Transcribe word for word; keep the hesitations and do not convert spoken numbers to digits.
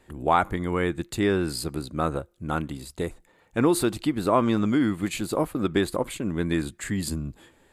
wiping away the tears of his mother, Nandi's death, and also to keep his army on the move, which is often the best option when there's treason